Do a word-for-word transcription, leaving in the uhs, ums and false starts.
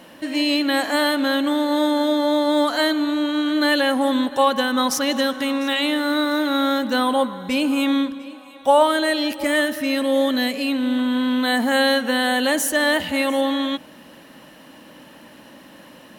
الذين آمنوا أن لهم قدم صدق عند ربهم قال الكافرون إن هذا لساحر